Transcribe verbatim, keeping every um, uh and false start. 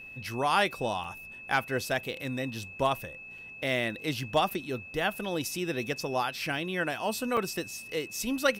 dry cloth after a second and then just buff it. And as you buff it, you'll definitely see that it gets a lot shinier. And I also noticed it's, it seems like